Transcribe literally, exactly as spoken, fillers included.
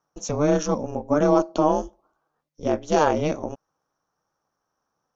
Ku munsi w'ejo umugore wa Tom yabyaye umwana.